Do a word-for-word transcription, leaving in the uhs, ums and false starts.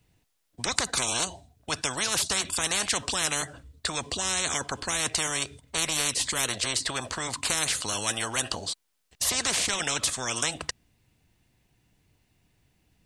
Book a call with the Real Estate Financial Planner to apply our proprietary eighty-eight strategies to improve cash flow on your rentals. See the show notes for a link to